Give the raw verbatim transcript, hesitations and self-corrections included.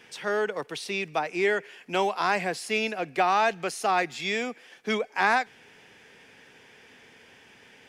heard or perceived by ear, no eye has seen a God besides you who acts